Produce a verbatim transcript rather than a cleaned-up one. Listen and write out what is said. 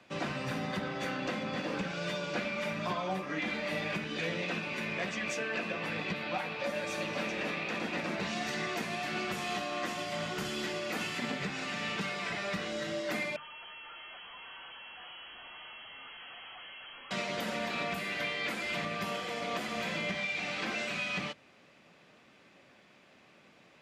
Hungry every day that you turned on me like this today.